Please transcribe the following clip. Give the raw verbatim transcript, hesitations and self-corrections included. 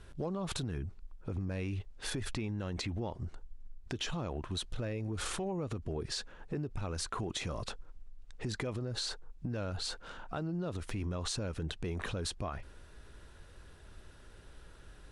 One afternoon of May fifteen ninety-one, the child was playing with four other boys in the palace courtyard, his governess, nurse, and another female servant being close by.